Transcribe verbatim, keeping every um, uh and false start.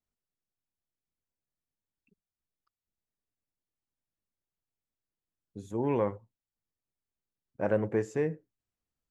Zula? Era no P C?